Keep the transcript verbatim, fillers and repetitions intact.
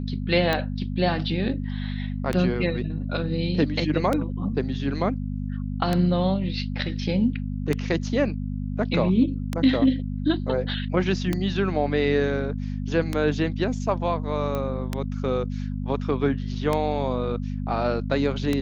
qui plaît à, qui plaît à Dieu. À Donc, Dieu, oui. euh, oui, T'es musulmane? exactement. T'es musulmane? Ah non, je suis chrétienne. T'es chrétienne? D'accord, Oui. d'accord. Ouais. Moi, je suis musulman, mais euh, j'aime j'aime bien savoir euh, votre euh, votre religion. euh. Ah, d'ailleurs, j'ai